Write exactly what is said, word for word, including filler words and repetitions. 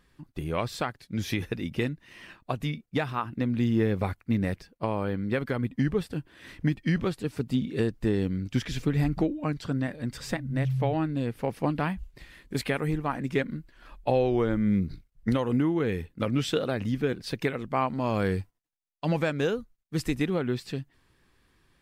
Det er også sagt, nu siger jeg det igen. Og de, jeg har nemlig øh, vagten i nat, og øh, jeg vil gøre mit ypperste. Mit ypperste, fordi at, øh, du skal selvfølgelig have en god og inter- interessant nat foran, øh, for, foran dig. Det skal du hele vejen igennem. Og øh, når, du nu, øh, når du nu sidder der alligevel, så gælder det bare om at, øh, om at være med, hvis det er det, du har lyst til.